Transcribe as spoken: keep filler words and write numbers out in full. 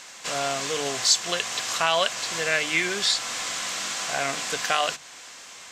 uh, little split collet that I use. I don't the collet